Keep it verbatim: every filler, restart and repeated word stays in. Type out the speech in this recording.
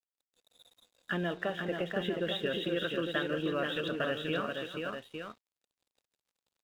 En el cas que aquesta situació sigui resultant d'un divorci o separació,